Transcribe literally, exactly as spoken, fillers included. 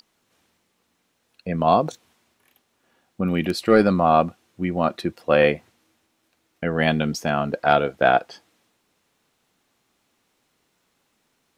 a mob. When we destroy the mob, we want to play a random sound out of that